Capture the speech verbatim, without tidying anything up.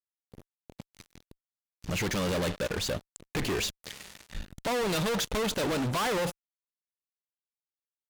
I'm not sure which one of those I like better, so pick yours. Following a hoax post that went viral